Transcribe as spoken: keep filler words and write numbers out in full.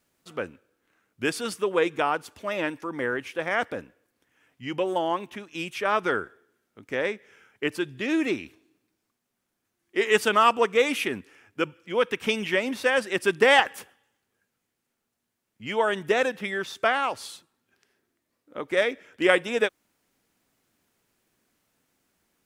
husband. This is the way God's plan for marriage to happen. You belong to each other, okay? It's a duty. It's an obligation. The, you know what the King James says? It's a debt. You are indebted to your spouse, okay? The idea that